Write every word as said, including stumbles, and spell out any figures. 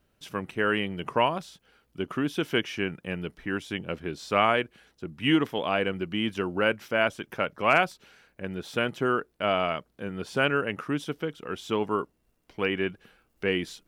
from carrying the cross, the crucifixion, and the piercing of his side. It's a beautiful item. The beads are red facet-cut glass, and the center, uh, and the center and crucifix are silver-plated base